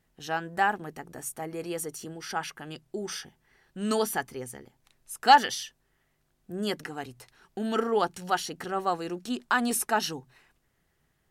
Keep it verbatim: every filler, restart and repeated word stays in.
Жандармы тогда стали резать ему шашками уши, нос отрезали. Скажешь? Нет, говорит, умру от вашей кровавой руки, а не скажу.